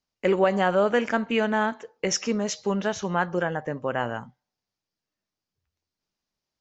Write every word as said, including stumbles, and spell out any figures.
El guanyador del campionat és qui més punts ha sumat durant la temporada.